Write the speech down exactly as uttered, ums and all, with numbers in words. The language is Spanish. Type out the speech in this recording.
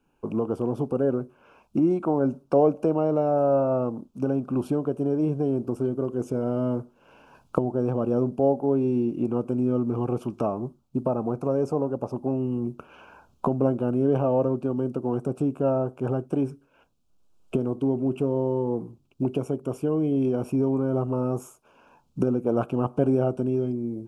lo que son los superhéroes. Y con el, todo el tema de la, de la inclusión que tiene Disney, entonces yo creo que se ha como que desvariado un poco y, y no ha tenido el mejor resultado, ¿no? Y para muestra de eso, lo que pasó con, con Blancanieves ahora últimamente con esta chica, que es la actriz, que no tuvo mucho, mucha aceptación y ha sido una de las más, de la que- las que más pérdidas ha tenido en,